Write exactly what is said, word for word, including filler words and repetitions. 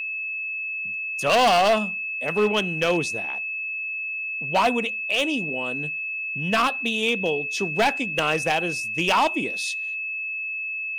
Duh! Everyone knows that. Why would anyone not be able to recognize that as the obvious?